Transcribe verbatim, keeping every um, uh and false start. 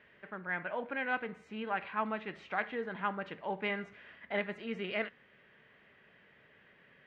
different brand, but open it up and see like how much it stretches and how much it opens and if it's easy. And